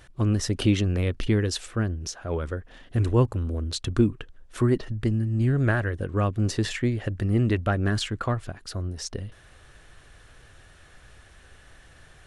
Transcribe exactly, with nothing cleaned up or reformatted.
On this occasion they appeared as friends, however, and welcome ones to boot, for it had been a near matter that Robin's history had been ended by Master Carfax on this day.